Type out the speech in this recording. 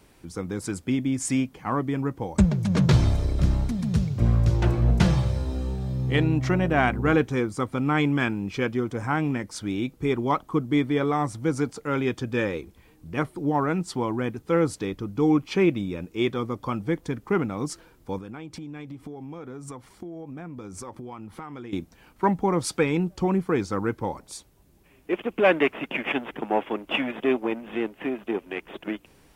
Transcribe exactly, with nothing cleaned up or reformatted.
And this is B B C Caribbean Report. In Trinidad, relatives of the nine men scheduled to hang next week paid what could be their last visits earlier today. Death warrants were read Thursday to Dole Chady and eight other convicted criminals for the nineteen ninety-four murders of four members of one family. From Port of Spain, Tony Fraser reports. If the planned executions come off on Tuesday, Wednesday and Thursday of next week,